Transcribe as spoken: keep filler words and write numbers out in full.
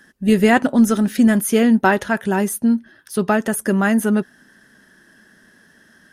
Wir werden unseren finanziellen Beitrag leisten, sobald das gemeinsame